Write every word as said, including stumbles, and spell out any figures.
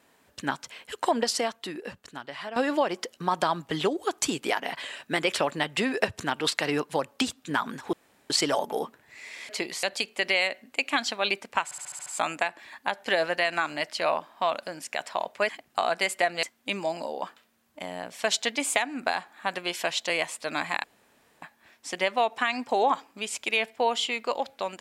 Hur kom det sig att du öppnade? Här har ju varit Madame Blå tidigare. Men det är klart, när du öppnar då ska det ju vara ditt namn hos Ilago. Jag tyckte det, det kanske var lite passande att pröva det namnet jag har önskat ha på ett. Ja, det stämmer i många år. Eh, första december hade vi första gästerna här. Så det var pang på. Vi skrev på tjugoåttonde